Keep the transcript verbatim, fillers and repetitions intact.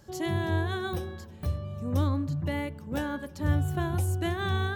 You wandered back where the times fast spent.